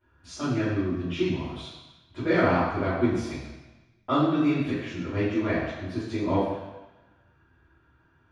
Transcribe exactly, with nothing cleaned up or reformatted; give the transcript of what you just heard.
Stugnano than she was, to bear out without wincing under the infliction of a duet consisting of